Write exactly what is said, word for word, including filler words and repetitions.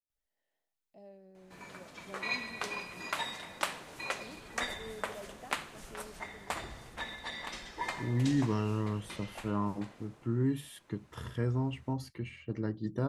Euh, il y a vraiment de, de, de la guitare, ça fait... Oui, bah, ça fait un peu plus que treize ans, je pense, que je fais de la guitare.